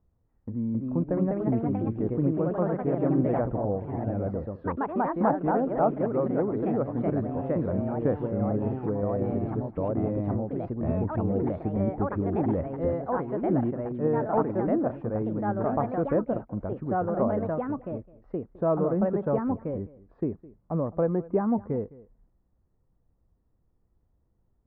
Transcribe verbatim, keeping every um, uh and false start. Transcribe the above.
di contaminazioni chimiche, quindi qualcosa che abbiamo indagato poco fino adesso. Ma, ma, ma in realtà io, io, io ho sempre detto, cioè, cioè sono delle sue, delle sue storie, diciamo, seguite più lette. Aurelio, lascerei spazio a te per raccontarci questa storia. Sì, ciao Lorenzo, ciao a tutti. Sì, allora premettiamo che